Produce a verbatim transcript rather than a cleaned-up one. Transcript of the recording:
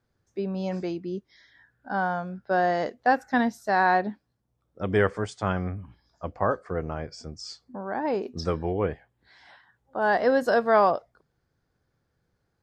be me and baby. Um, but that's kind of sad. That'll be our first time apart for a night since right. the boy. But it was overall